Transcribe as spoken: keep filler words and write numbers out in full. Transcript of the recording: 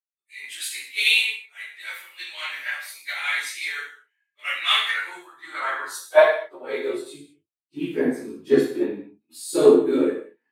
Interesting game. I definitely want to have some guys here, but I'm not going to overdo it. I respect the way those two defenses have just been so good.